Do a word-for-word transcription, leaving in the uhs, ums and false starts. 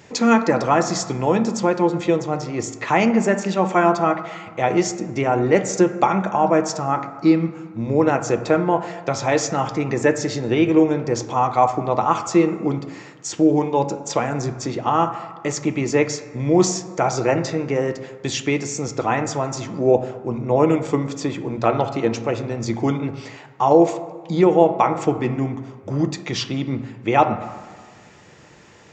Tag, der dreißigster neunter zweitausendvierundzwanzig, ist kein gesetzlicher Feiertag. Er ist der letzte Bankarbeitstag im Monat September. Das heißt, nach den gesetzlichen Regelungen des Paragraph hundertachtzehn und zweihundertzweiundsiebzig a S G B sechs muss das Rentengeld bis spätestens dreiundzwanzig Uhr neunundfünfzig und dann noch die entsprechenden Sekunden auf Ihrer Bankverbindung gut geschrieben werden.